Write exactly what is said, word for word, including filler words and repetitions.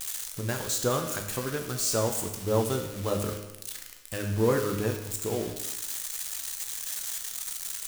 When that was done, I covered it myself with velvet and leather, and embroidered it with gold.